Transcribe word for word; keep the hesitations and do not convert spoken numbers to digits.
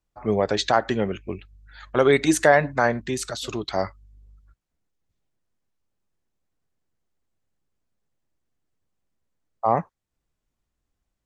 में हुआ था स्टार्टिंग में बिल्कुल, मतलब एटीज का एंड नाइनटीज का शुरू था। हाँ